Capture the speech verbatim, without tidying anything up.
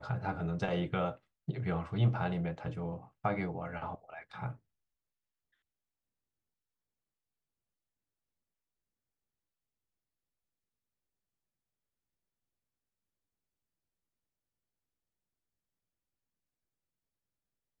看，他可能在一个，你比方说硬盘里面，他就发给我，然后我来看。